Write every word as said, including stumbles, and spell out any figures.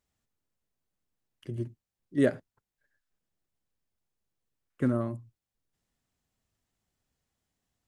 Die- Ja, genau.